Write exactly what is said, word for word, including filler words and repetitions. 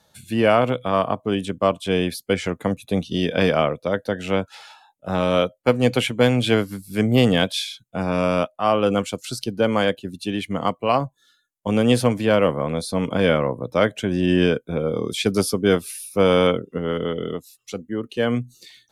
w V R, a Apple idzie bardziej w spatial computing i A R, tak? Także e, pewnie to się będzie wymieniać, e, ale na przykład wszystkie dema, jakie widzieliśmy Apple'a, one nie są V R-owe, one są A R-owe, tak? Czyli e, siedzę sobie w, e, w przed biurkiem